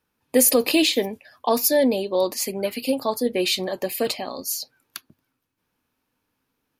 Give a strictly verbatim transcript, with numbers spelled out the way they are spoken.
This location also enabled significant cultivation of the foothills.